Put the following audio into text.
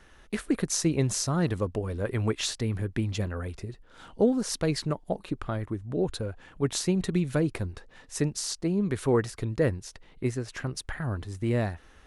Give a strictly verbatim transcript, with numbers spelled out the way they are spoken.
If we could see inside of a boiler in which steam had been generated, all the space not occupied with water would seem to be vacant, since steam before it is condensed is as transparent as the air.